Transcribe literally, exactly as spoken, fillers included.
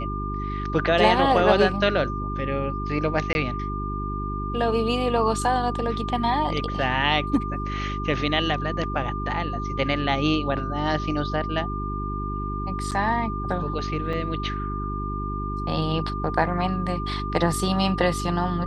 Porque ahora ya no Claro, juego lo tanto viví, LOL, po, pero sí lo pasé bien. lo vivido y lo gozado no te lo quita nadie. Exacto, exacto. Si al final la plata es para gastarla, si tenerla ahí guardada sin usarla, Exacto. tampoco sirve de mucho. Sí, pues totalmente. Pero sí me impresionó mucho